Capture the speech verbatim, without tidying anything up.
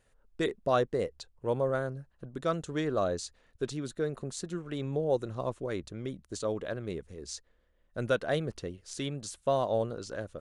Bit by bit, Romoran had begun to realize that he was going considerably more than halfway to meet this old enemy of his, and that Amity seemed as far on as ever.